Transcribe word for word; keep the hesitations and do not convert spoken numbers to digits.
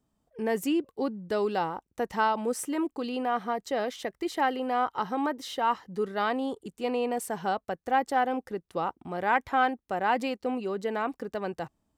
नजीब् उद् दौला तथा मुस्लिम् कुलीनाः च शक्तिशालिना अहमद् शाह् दुर्रानी इत्यनेन सह पत्राचारं कृत्वा मराठान् पराजेतुं योजनां कृतवन्तः।